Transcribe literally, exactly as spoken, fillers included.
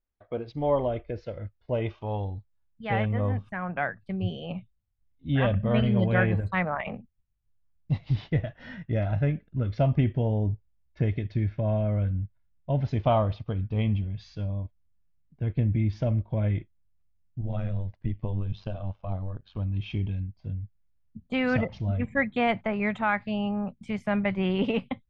but it's more like a sort of playful Yeah, it thing doesn't of sound dark to me. yeah, I'm burning thinking the away darkest the timeline. yeah, yeah. I think look, some people take it too far, and obviously fireworks are pretty dangerous, so there can be some quite wild people who set off fireworks when they shouldn't and Dude, such you like. forget that you're talking to somebody